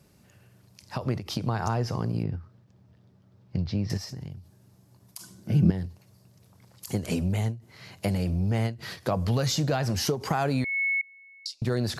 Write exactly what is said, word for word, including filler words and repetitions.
Help me to keep my eyes on you. In Jesus' name, amen. And amen and amen. God bless you guys. I'm so proud of you during this